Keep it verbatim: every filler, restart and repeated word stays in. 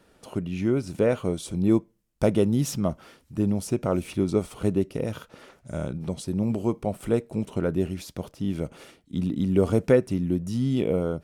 religieuse vers ce néopaganisme dénoncé par le philosophe Rédeker euh, dans ses nombreux pamphlets contre la dérive sportive. Il, il le répète et il le dit, euh,